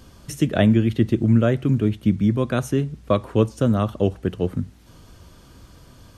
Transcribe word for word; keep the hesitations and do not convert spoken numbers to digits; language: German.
Die günstig eingerichtete Umleitung durch die Biebergasse war kurz danach auch betroffen.